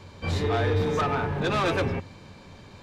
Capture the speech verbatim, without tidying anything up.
Saya sumbangan. Ano,